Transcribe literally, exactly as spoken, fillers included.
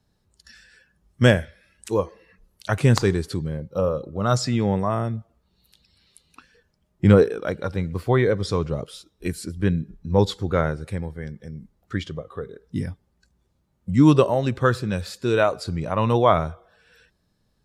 Man, well, I can't say this too, man. Uh, when I see you online, you know, like I think before your episode drops, it's it's been multiple guys that came over and, and preached about credit. Yeah. You were the only person that stood out to me. I don't know why.